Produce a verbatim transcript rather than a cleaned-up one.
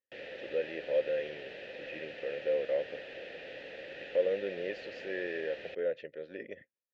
Tudo ali roda em gira em torno da Europa. E falando nisso, você acompanhou a Champions League?